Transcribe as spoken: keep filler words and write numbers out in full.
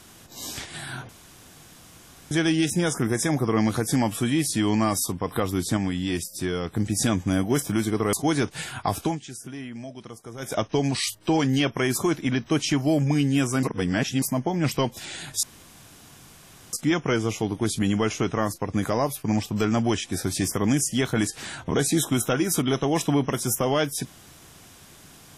Есть несколько тем, которые мы хотим обсудить, и у нас под каждую тему есть компетентные гости, люди, которые сходят, а в том числе и могут рассказать о том, что не происходит, или то, чего мы не заметили. Я напомню, что в Москве произошел такой себе небольшой транспортный коллапс, потому что дальнобойщики со всей страны съехались в российскую столицу для того, чтобы протестовать